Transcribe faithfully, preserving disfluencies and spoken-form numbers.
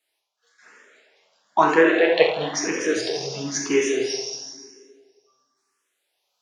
Alternative techniques exist in these cases.